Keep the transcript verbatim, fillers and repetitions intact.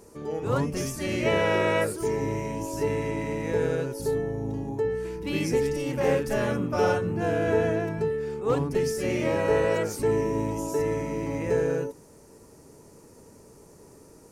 Und ich sehe zu, ich sehe zu, wie sich die Welten wandeln. Und ich sehe zu, ich sehe zu.